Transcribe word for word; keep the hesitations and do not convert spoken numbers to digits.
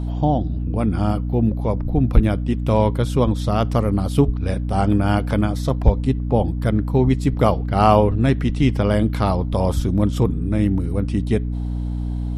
ห้องวันหากรมควบคุมพยาธิติดต่อกระทรวงสาธารณสุขและต่างนาคณะเฉพาะกิจป้องกันโควิด สิบเก้า กล่าวในพิธีแถลงข่าวต่อสื่อมวลชนในมื้อวันที่เจ็ด